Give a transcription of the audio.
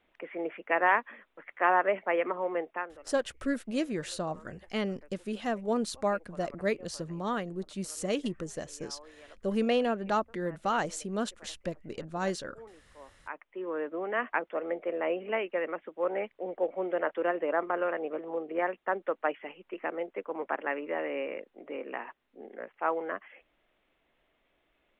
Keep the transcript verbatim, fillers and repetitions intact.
que significará pues que cada vez vayamos aumentando. Such proof give your sovereign, and if he have one spark of that greatness of mind which you say he possesses, though he may not adopt your advice, he must respect the advisor. Activo de dunas actualmente en la isla y que además supone un conjunto natural de gran valor a nivel mundial, tanto paisajísticamente como para la vida de, de la fauna.